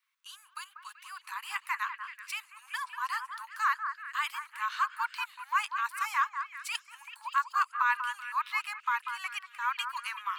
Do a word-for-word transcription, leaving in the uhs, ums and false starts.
ᱤᱧ ᱵᱟᱹᱧ ᱯᱟᱹᱛᱭᱟᱹᱣ ᱫᱟᱲᱮᱭᱟᱜ ᱠᱟᱱᱟ ᱡᱮ ᱱᱩᱱᱟᱹᱜ ᱢᱟᱨᱟᱝ ᱫᱚᱠᱟᱱ ᱟᱡᱨᱮᱱ ᱜᱟᱦᱟᱠ ᱠᱚ ᱴᱷᱮᱱ ᱱᱚᱣᱟᱭ ᱟᱥᱟᱭᱟ ᱡᱮ ᱩᱱᱠᱩ ᱟᱠᱚᱣᱟᱜ ᱯᱟᱨᱠᱤᱝ ᱞᱚᱴ ᱨᱮᱜᱮ ᱯᱟᱨᱠᱤᱝ ᱞᱟᱹᱜᱤᱫ ᱠᱟᱹᱣᱰᱤ ᱠᱚ ᱮᱢᱟ ᱾